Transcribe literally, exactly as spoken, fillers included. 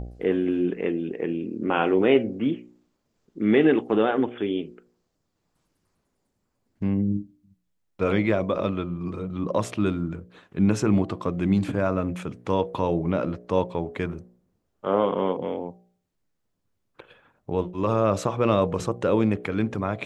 ال- ال- المعلومات دي من القدماء المصريين. مم. ده رجع بقى لل- للأصل، ال- الناس المتقدمين فعلا في الطاقة ونقل الطاقة وكده. اه اه اه والله يا صاحبي، أنا اتبسطت أوي إني اتكلمت معاك